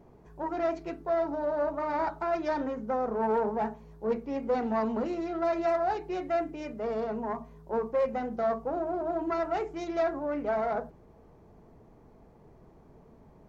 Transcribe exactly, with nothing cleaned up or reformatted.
У гречки полова, а я нездорова. Ой, підемо, милая, ой, підем, підемо, ой, підем до кума весілля гулять.